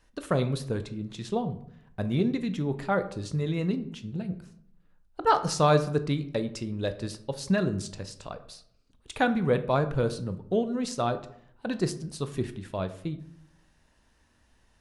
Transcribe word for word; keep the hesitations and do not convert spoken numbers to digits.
The frame was thirty inches long, and the individual characters nearly an inch in length, about the size of the D eighteen letters of Snellen's test types, which can be read by a person of ordinary sight at a distance of fifty-five feet.